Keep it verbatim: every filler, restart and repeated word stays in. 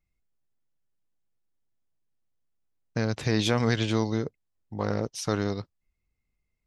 Evet, heyecan verici oluyor. Bayağı sarıyordu.